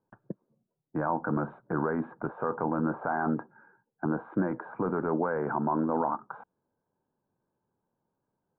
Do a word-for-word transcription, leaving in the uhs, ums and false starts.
The alchemist erased the circle in the sand, and the snake slithered away among the rocks.